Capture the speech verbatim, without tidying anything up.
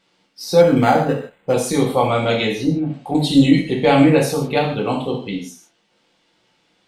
Seul Mad, passé au format magazine, continue et permet la sauvegarde de l'entreprise.